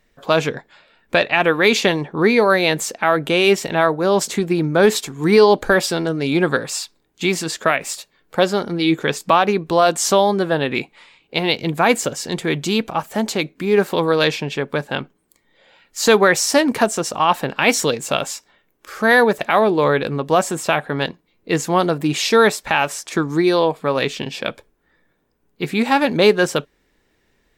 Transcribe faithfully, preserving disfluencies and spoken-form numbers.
pleasure. But adoration reorients our gaze and our wills to the most real person in the universe, Jesus Christ, present in the Eucharist, body, blood, soul, and divinity, and it invites us into a deep, authentic, beautiful relationship with him. So where sin cuts us off and isolates us, prayer with our Lord in the Blessed Sacrament is one of the surest paths to real relationship. If you haven't made this a